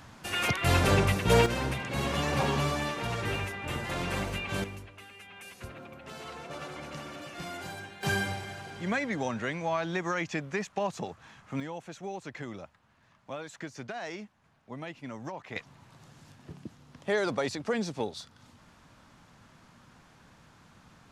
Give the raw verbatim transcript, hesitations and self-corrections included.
You may be wondering why I liberated this bottle from the office water cooler. Well, it's because today we're making a rocket. Here are the basic principles.